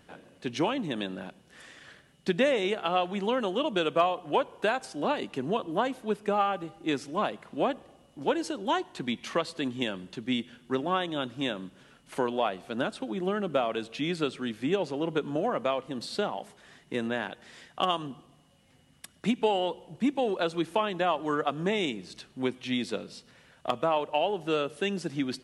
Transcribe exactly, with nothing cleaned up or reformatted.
to join him in that. Today, uh, we learn a little bit about what that's like and what life with God is like. What, what is it like to be trusting him, to be relying on him for life? And that's what we learn about as Jesus reveals a little bit more about himself in that. Um, people, people, as we find out, were amazed with Jesus about all of the things that he was